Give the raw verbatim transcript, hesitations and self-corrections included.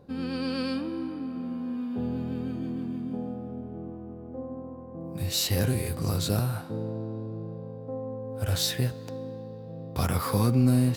Серые глаза, рассвет, пароходная